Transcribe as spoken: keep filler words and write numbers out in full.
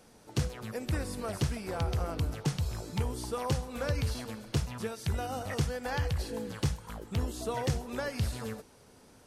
And this must be our honor. New Soul Nation, just love in action. New Soul Nation.